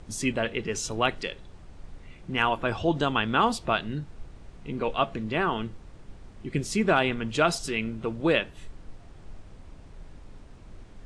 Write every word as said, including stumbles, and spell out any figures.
see that it is selected. Now if I hold down my mouse button and go up and down, you can see that I am adjusting the width